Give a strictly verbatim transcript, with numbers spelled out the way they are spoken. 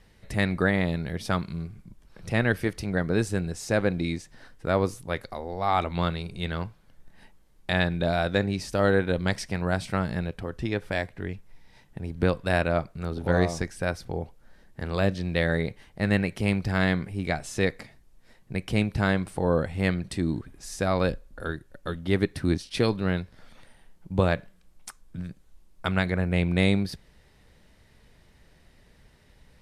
ten grand or something, ten or fifteen grand, but this is in the seventies. So that was like a lot of money, you know. And uh, then he started a Mexican restaurant and a tortilla factory, and he built that up, and it was wow. very successful and legendary. And then it came time, he got sick, and it came time for him to sell it or, or give it to his children. But I'm not going to name names.